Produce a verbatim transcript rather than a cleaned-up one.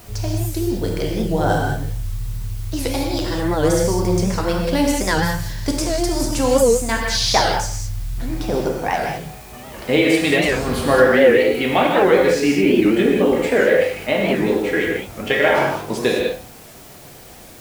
Tasty wiggly worm. If any animal is fooled into coming close enough, the turtle's jaws snap shut and kill the prey. Hey, it's me Daniel from Smarter Radio. If you microwave a C D, you'll do a little trick and a little treat. Well, check it out. Let's do it.